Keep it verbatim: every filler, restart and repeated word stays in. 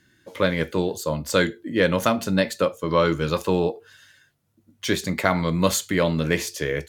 plenty of thoughts on. So, yeah, Northampton next up for Rovers. I thought Tristan Cameron must be on the list here.